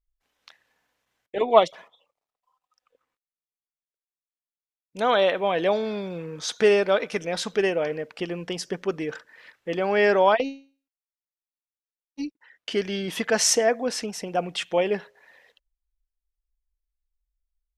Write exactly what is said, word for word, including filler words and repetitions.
Eu gosto. Não, é bom, ele é um super-herói, que ele não é super-herói, né? Porque ele não tem superpoder. Ele é um herói que ele fica cego, assim, sem dar muito spoiler.